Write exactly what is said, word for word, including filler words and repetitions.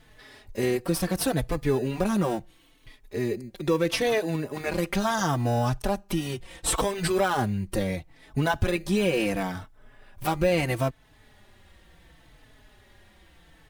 Eh, questa canzone è proprio un brano eh, dove c'è un, un reclamo a tratti scongiurante, una preghiera. Va bene, va